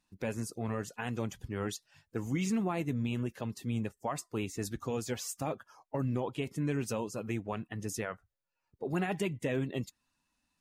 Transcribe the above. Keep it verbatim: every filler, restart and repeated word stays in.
business owners and entrepreneurs, the reason why they mainly come to me in the first place is because they're stuck or not getting the results that they want and deserve. But when I dig down into